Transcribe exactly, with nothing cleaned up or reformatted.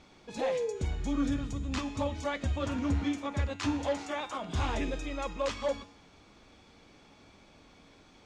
Hey, voodoo hitters with the new cold track, and for the new beef, I got the two oh strap. I'm high in the fiend, I blow coke.